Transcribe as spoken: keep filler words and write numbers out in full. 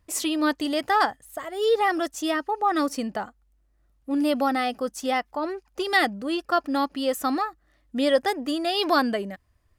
श्रीमतीले त साह्रै राम्रो चिया पो बनाउँछिन् त। उनले बनाएको चिया कम्तीमा दुई कप नपिएसम्म मेरो त दिनै बन्दैन।